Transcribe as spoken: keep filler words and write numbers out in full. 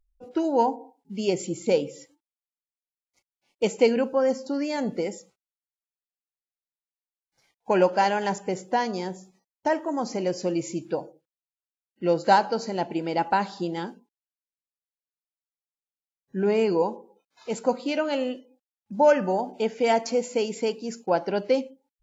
obtuvo dieciséis. Este grupo de estudiantes colocaron las pestañas tal como se les solicitó. Los datos en la primera página. Luego, escogieron el Volvo F H seis X cuatro T